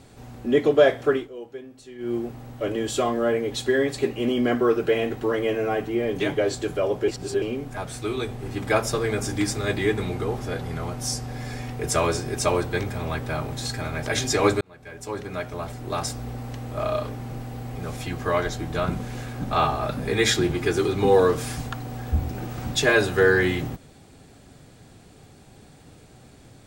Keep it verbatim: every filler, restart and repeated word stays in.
Nickelback pretty open to a new songwriting experience? Can any member of the band bring in an idea and yeah. you guys develop it as a team? Absolutely. If you've got something that's a decent idea, then we'll go with it. You know, it's it's always it's always been kind of like that, which is kind of nice. I shouldn't say always been like that. It's always been like the last last uh, you know few projects we've done uh, initially, because it was more of Chaz very.